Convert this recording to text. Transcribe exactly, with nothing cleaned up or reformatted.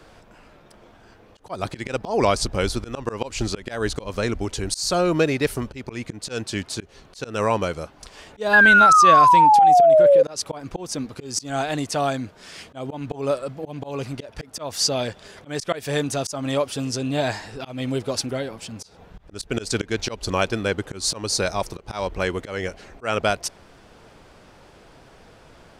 Quite lucky to get a bowl, I suppose, with the number of options that Gary's got available to him. So many different people he can turn to to turn their arm over. Yeah, I mean, that's it. I think twenty twenty cricket, that's quite important because, you know, any time, you know, one bowler, one bowler can get picked off. So, I mean, it's great for him to have so many options. And, yeah, I mean, we've got some great options. And the spinners did a good job tonight, didn't they? Because Somerset, after the power play, were going at around about